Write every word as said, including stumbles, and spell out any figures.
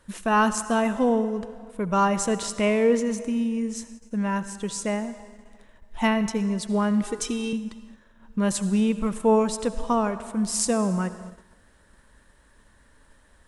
Fast thy hold, for by such stairs as these, the master said, panting as one fatigued, must we perforce depart from so much